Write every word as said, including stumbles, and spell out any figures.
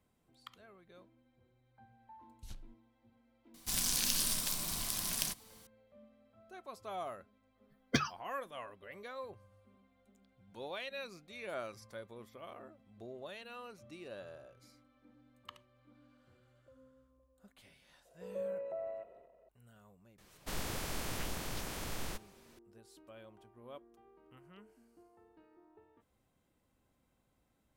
There we go. Typo Star! Ahoy there, gringo! Buenos dias, Typo Star. Buenos dias. Okay, there. Now, maybe. This biome to grow up. Mm-hmm.